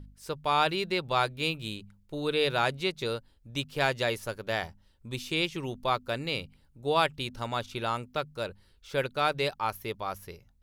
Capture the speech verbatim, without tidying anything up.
सपारी दे बागें गी पूरे राज्य च दिक्खेआ जाई सकदा ऐ, बशेश रूपा कन्नै गुवाहाटी थमां शिलांग तक्कर सड़का दे आस्सै-पास्सै।